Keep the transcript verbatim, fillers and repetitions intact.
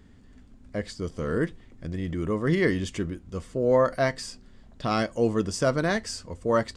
x to the third. And then you do it over here. You distribute the four x time over the seven x, or four x